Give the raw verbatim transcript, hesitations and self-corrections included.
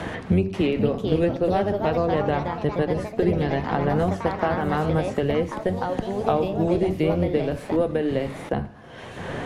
Mi chiedo, Mi chiedo dove trovare parole adatte per esprimere alla nostra cara mamma celeste auguri degni della sua bellezza.